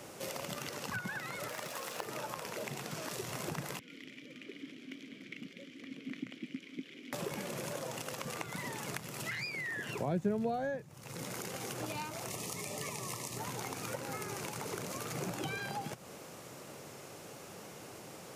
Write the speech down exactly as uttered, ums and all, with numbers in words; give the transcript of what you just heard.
Watching them, Wyatt? Yeah.